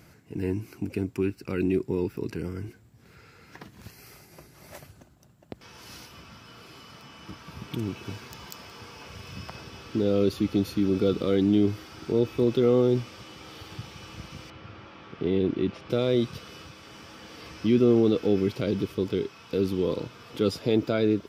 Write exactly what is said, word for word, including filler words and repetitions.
and then we can put our new oil filter on. Okay. Now, as you can see, we got our new oil filter on, and it's tight. You don't want to over tight the filter as well, just hand tight it